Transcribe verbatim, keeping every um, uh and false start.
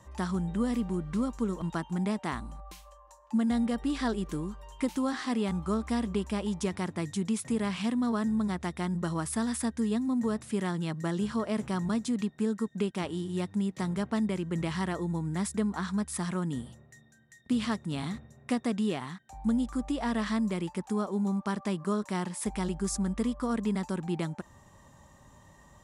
tahun dua ribu dua puluh empat mendatang. Menanggapi hal itu, Ketua Harian Golkar D K I Jakarta Yudhistira Hermawan mengatakan bahwa salah satu yang membuat viralnya baliho R K maju di Pilgub D K I yakni tanggapan dari Bendahara Umum Nasdem Ahmad Sahroni. Pihaknya, kata dia, mengikuti arahan dari Ketua Umum Partai Golkar sekaligus Menteri Koordinator Bidang